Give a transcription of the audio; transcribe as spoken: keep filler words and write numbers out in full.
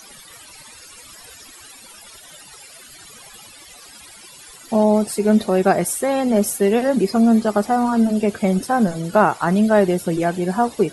어, 지금 저희가 에스엔에스를 미성년자가 사용하는 게 괜찮은가 아닌가에 대해서 이야기를 하고 있,